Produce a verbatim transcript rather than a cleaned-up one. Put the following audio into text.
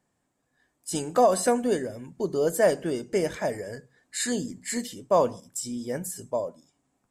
警告相对人不得再对被害人施以肢体暴力及言辞暴力。